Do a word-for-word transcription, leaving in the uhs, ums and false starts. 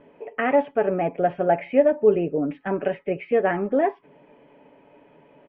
Ara es permet la selecció de polígons amb restricció d'angles